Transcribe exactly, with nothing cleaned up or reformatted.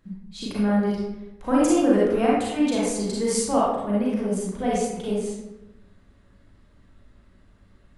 she commanded, pointing with a peremptory gesture to the spot where Nicholas had placed the kiss.